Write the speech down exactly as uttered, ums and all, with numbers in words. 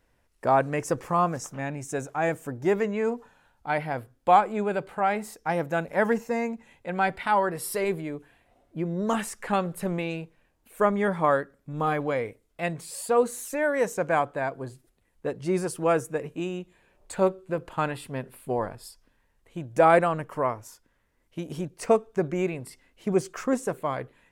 God makes a promise, man. He says, I have forgiven you. I have bought you with a price. I have done everything in my power to save you. You must come to me from your heart my way. And so serious about that was that Jesus was that he took the punishment for us. He died on a cross. He, he took the beatings. He was crucified.